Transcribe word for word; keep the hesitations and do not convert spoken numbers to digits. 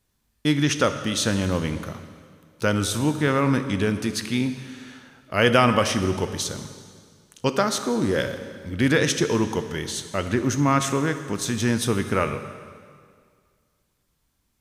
I když ta píseň je novinka. Ten zvuk je velmi identický a je dán vaším rukopisem. Otázkou je, kdy jde ještě o rukopis a kdy už má člověk pocit, že něco vykradl.